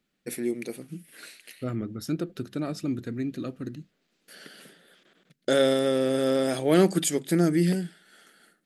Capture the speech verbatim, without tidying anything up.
في اليوم ده، فاهم؟ فاهمك، بس انت بتقتنع اصلا بتمرينة الابر دي؟ أه هو انا ما كنتش بقتنع بيها،